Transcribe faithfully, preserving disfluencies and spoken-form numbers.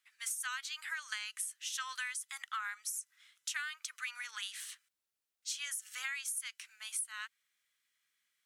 massaging her legs, shoulders, and arms, trying to bring relief. She is very sick, Mesa.